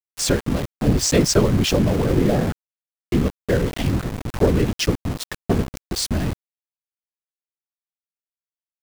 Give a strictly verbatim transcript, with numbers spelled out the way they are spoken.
Certainly, when we say so, and we shall know where we are. He looked very angry, and poor Lady Chiltern was covered with dismay.